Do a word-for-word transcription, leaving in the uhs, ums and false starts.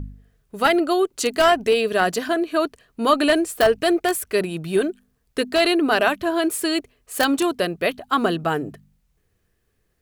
وۄں گوٚو چِکا دیو راجاہن ہیوٚت مۄغلن سلطنتس قریب یُن تہٕ کٔرٕن مراٹھاہن سۭتۍ سمجھوتن پٮ۪ٹھ عمل بنٛد۔